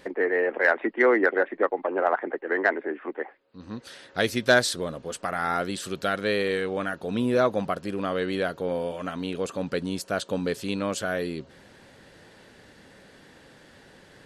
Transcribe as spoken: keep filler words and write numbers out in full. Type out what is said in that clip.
gente del Real Sitio, y el Real Sitio acompañará a la gente que venga en ese disfrute. Uh-huh. Hay citas, bueno, pues para disfrutar de buena comida o compartir una bebida con amigos, con peñistas, con vecinos, hay...